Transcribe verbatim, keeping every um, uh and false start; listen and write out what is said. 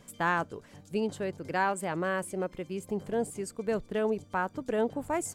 estado. vinte e oito graus é a máxima prevista em Francisco Beltrão e Pato Branco faz